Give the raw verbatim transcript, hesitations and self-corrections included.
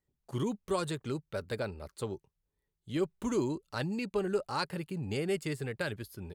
Group ప్రాజెక్టులు పెద్దగా నచ్చవు. ఎప్పుడూ అన్ని పనులు ఆఖరికి నేనే చేసినట్టు అనిపిస్తుంది.